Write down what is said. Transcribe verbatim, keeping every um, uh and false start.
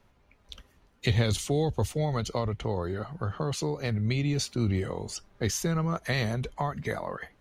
It has four performance auditoria, rehearsal and media studios, a cinema and art gallery.